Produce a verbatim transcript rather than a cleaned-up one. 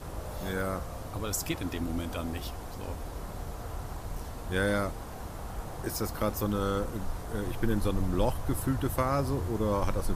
Ja. Aber das geht in dem Moment dann nicht. So. Ja, ja. Ist das gerade so eine, ich bin in so einem Loch gefühlte Phase oder hat das eine